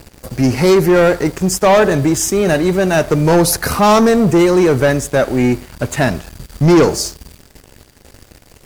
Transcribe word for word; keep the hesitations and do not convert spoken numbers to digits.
behavior. It can start and be seen at even at the most common daily events that we attend. Meals.